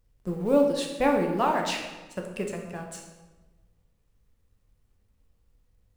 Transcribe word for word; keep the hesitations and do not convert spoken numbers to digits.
The world is very large, said Kit and Kat.